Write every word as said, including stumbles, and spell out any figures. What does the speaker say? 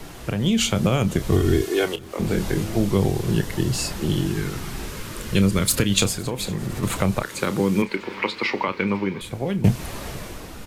раніше, да, типу, я міг там зайти в Google якийсь і, я не знаю, в старі часи зовсім ВКонтакті, або, ну, типу, просто шукати новини сьогодні.